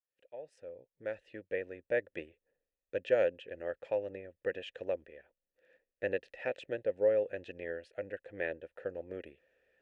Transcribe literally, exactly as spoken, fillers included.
Also Matthew Bailey Begbie, a judge in our colony of British Columbia, and a detachment of Royal Engineers under command of Colonel Moody.